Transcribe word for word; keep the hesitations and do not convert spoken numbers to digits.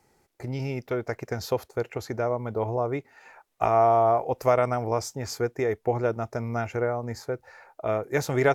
knihy, to je taký ten software, čo si dávame do hlavy a otvára nám vlastne svety aj pohľad na ten náš reálny svet. Ja som vyrastal